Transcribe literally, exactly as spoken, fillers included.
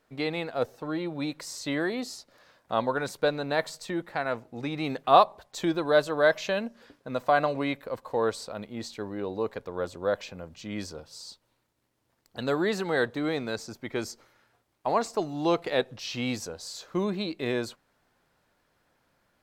Beginning a three-week series. Um, we're going to spend the next two kind of leading up to the resurrection, and the final week, of course, on Easter, we will look at the resurrection of Jesus. And the reason we are doing this is because I want us to look at Jesus, who he is.